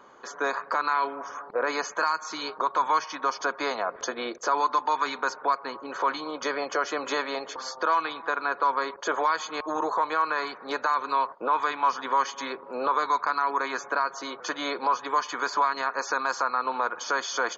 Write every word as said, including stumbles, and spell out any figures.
z tych kanałów rejestracji gotowości do szczepienia, czyli całodobowej i bezpłatnej infolinii dziewięć osiem dziewięć, strony internetowej, czy właśnie uruchomionej niedawno nowej możliwości, nowego kanału rejestracji, czyli możliwości wysłania es em es a na numer sześć sześć